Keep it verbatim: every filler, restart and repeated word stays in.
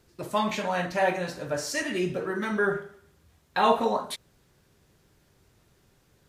the functional antagonist of acidity, but remember, alkaline